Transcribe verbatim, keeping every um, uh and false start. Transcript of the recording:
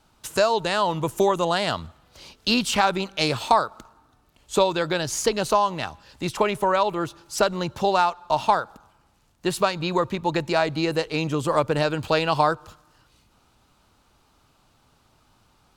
fell down before the Lamb, each having a harp. So they're going to sing a song now. These twenty-four elders suddenly pull out a harp. This might be where people get the idea that angels are up in heaven playing a harp.